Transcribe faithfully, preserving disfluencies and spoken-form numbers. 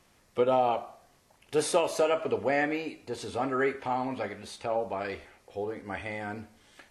But uh, this is all set up with a whammy. This is under eight pounds. I can just tell by holding it in my hand.